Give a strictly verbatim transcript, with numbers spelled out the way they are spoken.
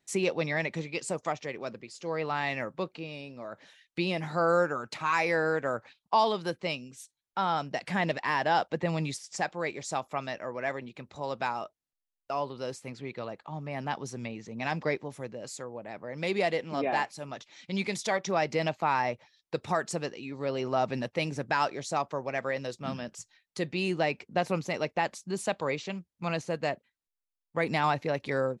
see it when you're in it because you get so frustrated, whether it be storyline or booking or being hurt or tired or all of the things um, that kind of add up. But then when you separate yourself from it or whatever, and you can pull about all of those things where you go like, oh man, that was amazing. And I'm grateful for this or whatever. And maybe I didn't love yeah. that so much. And you can start to identify the parts of it that you really love and the things about yourself or whatever in those moments mm-hmm. to be like, that's what I'm saying. Like that's the separation. When I said that right now, I feel like you're